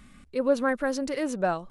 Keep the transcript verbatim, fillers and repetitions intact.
It was my present to Isabel.